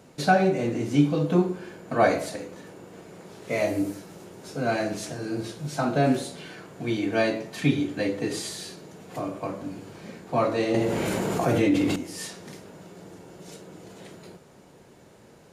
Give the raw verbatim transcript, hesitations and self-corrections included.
side and is equal to right side. And uh, sometimes we write three like this for, for, for the identities.